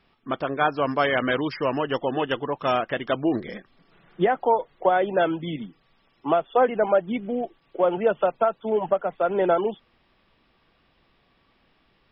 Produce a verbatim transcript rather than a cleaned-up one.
matangazo ambayo yamerushwa moja kwa moja kutoka katika bunge? Yako kwa aina mbili. Maswali na majibu kuanzia saa tatu mpaka saa nne na nusu